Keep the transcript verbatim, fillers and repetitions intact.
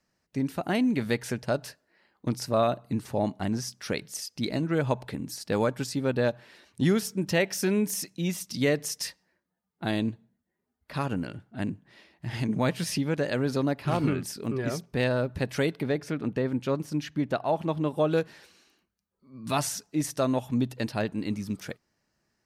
den Verein gewechselt hat, und zwar in Form eines Trades. DeAndre Hopkins, der Wide Receiver der Houston Texans, ist jetzt ein Cardinal, ein, ein Wide Receiver der Arizona Cardinals und ja. ist per, per Trade gewechselt und David Johnson spielt da auch noch eine Rolle. Was ist da noch mit enthalten in diesem Trade?